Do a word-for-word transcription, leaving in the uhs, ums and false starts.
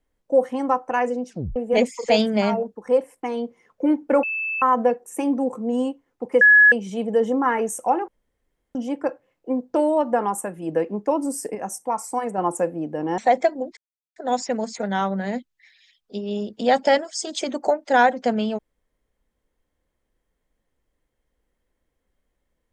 correndo atrás, a gente vai vivendo refém, né? Alto, refém, com preocupada, sem dormir, porque fez dívidas demais. Olha o que indica em toda a nossa vida, em todas as situações da nossa vida, né? Afeta muito o nosso emocional, né? E, e até no sentido contrário também,